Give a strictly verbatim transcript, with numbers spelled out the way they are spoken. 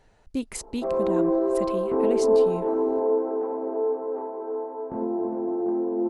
Speak, speak, madame, said he, I listen to you.